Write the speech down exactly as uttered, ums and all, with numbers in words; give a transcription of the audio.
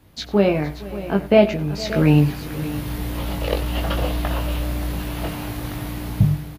Square, a bedroom screen.